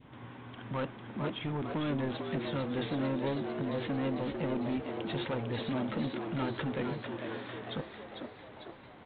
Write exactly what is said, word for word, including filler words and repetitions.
But what you would find is instead of this enabled and this enabled, it would be just like this, not not configured. So